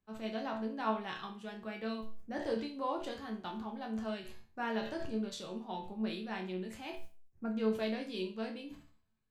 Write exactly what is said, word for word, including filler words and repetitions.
Ở phe đối lập đứng đầu là ông Juan Guaido đã tự tuyên bố trở thành tổng thống lâm thời và lập tức nhận được sự ủng hộ của Mỹ và nhiều nước khác. Mặc dù phải đối diện với biến